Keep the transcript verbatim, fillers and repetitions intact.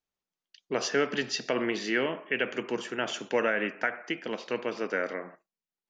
La seva principal missió era proporcionar suport aeri tàctic a les tropes de terra.